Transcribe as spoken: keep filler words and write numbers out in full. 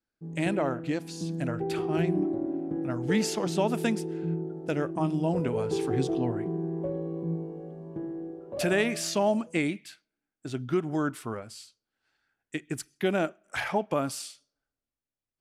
and our gifts and our time and our resources, all the things that are on loan to us for his glory. Today, Psalm eight is a good word for us. It's going to help us